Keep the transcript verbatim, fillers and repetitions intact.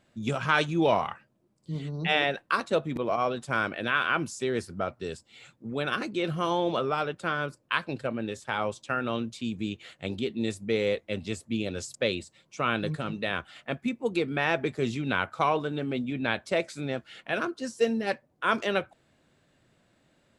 you how you are. Mm-hmm. And I tell people all the time, and I, I'm serious about this. When I get home, a lot of times I can come in this house, turn on the T V and get in this bed and just be in a space trying to mm-hmm. come down. And people get mad because you're not calling them and you're not texting them. And I'm just in that, I'm in a